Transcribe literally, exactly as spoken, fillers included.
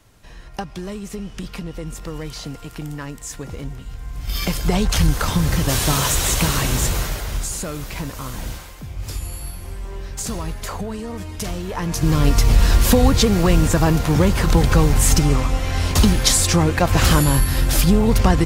A blazing beacon of inspiration ignites within me. If they can conquer the vast skies, so can I. So I toil day and night, forging wings of unbreakable gold steel, each stroke of the hammer fueled by the